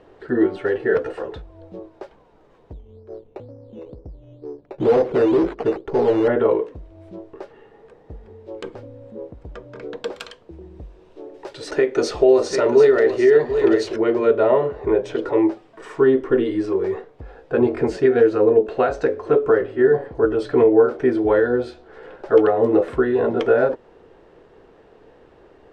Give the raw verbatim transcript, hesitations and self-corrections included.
Cruise right here at the front. Now if they're loose, just pull them right out. Just take this whole assembly this whole right here assembly and right just wiggle it down, and it should come free pretty easily. Then you can see there's a little plastic clip right here. We're just going to work these wires around the free end of that.